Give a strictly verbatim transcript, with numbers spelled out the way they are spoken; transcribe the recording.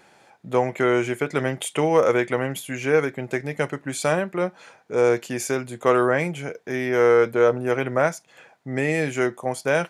Donc, heu, j'ai fait le même tuto avec le même sujet, avec une technique un peu plus simple, heu, qui est celle du color range et heu, d'améliorer le masque. Mais je considère